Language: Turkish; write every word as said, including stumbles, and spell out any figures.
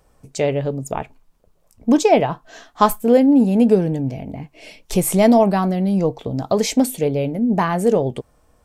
cerrahımız var. Bu cerrah hastalarının yeni görünümlerine, kesilen organlarının yokluğuna, alışma sürelerinin benzer olduğu